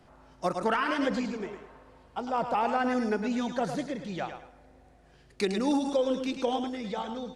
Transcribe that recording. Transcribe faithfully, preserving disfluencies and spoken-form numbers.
और कुरान मजीद में अल्लाह ताला ने उन नबियों का जिक्र किया कि नूह को उनकी कौम ने या नूह